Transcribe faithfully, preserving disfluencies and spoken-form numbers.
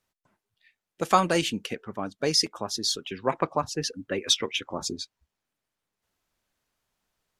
The Foundation Kit provides basic classes such as wrapper classes and data structure classes.